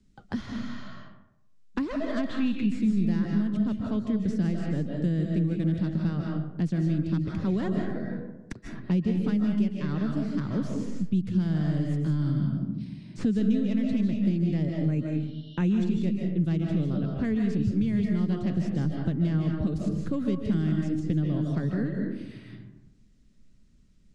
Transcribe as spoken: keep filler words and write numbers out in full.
I haven't actually consumed that much pop culture besides the, the thing we're going to talk about as our main topic. However, I did finally get out of the house because, um, so the new entertainment thing that, like, I usually get invited to a lot of parties and premieres and all that type of stuff, but now post-COVID times, it's been a little harder.